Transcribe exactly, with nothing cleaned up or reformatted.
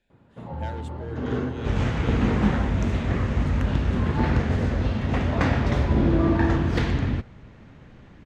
Harrisburg area.